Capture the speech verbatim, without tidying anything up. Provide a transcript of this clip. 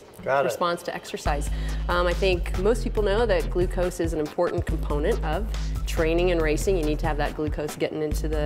Got response it. to exercise. Um, I think most people know that glucose is an important component of training and racing. You need to have that glucose getting into the